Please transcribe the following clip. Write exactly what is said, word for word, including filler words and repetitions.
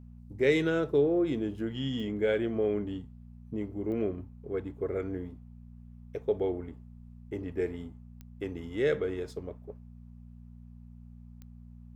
Gaynako o ina jogii ngaari mawndi ni guru mum waɗi ko rannuwi e ko ɓawli e ndi dari e ndi yeeɓa yeeso makko.